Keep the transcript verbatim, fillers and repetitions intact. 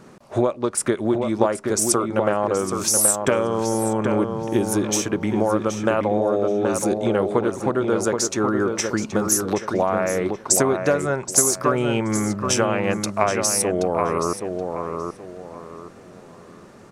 What looks good? Would you like a certain amount of stone? Would, is it? Should it be more of a metal? Is it? You know, what are, what are those exterior treatments look like? So it doesn't scream giant eyesore.